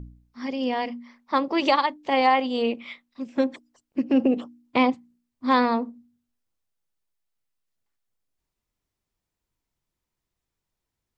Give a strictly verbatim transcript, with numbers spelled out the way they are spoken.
अरे यार! हमको याद था यार ये। ऐस हाँ।